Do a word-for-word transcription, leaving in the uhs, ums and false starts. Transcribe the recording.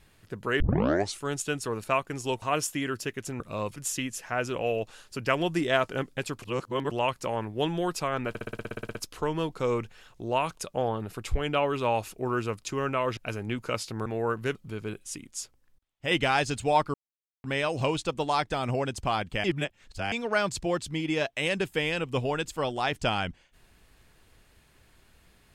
The Braves, for instance, or the Falcons' local hottest theater tickets and of its seats has it all. So download the app and enter Locked On one more time. That's promo code Locked On for twenty dollars off orders of two hundred dollars as a new customer. More Vivid Seats. Hey guys, it's Walker Mail, host of the Locked On Hornets podcast. Being around sports media and a fan of the Hornets for a lifetime.